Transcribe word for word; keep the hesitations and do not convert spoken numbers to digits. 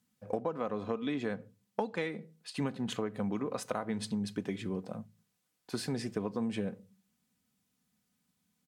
oba dva rozhodli, že OK, s tímhletím člověkem budu a strávím s ním zbytek života. Co si myslíte o tom, že